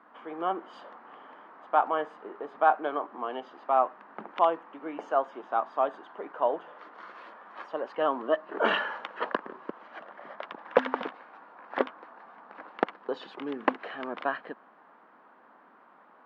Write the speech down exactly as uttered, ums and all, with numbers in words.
three months. It's about minus, it's about, no not minus, it's about five degrees Celsius outside, so it's pretty cold. So let's get on with it. Let's just move the camera back a